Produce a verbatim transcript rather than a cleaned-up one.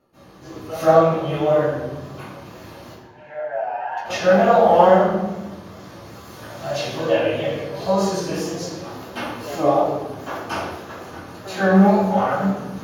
from your, your uh, terminal arm, actually put that right here, closest distance from terminal arm